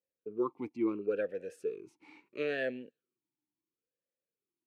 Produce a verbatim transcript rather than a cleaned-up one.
work with you on whatever this is. And